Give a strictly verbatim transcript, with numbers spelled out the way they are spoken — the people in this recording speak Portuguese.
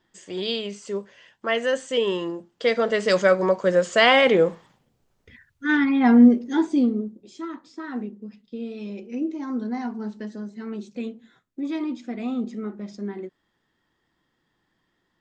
Difícil. Mas assim, o que aconteceu? Foi alguma coisa sério? Ah, é, hum, assim, chato, sabe? Porque eu entendo, né? Algumas pessoas realmente têm um gênio diferente, uma personalidade.